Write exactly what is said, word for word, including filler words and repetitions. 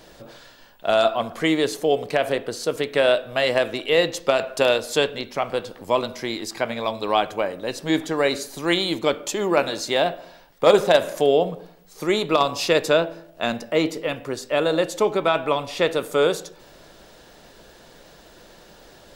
Uh, on previous form, Cafe Pacifica may have the edge, but uh, certainly Trumpet Voluntary is coming along the right way. Let's move to race three. You've got two runners here. Both have form, three Blanchetta and eight Empress Ella. Let's talk about Blanchetta first.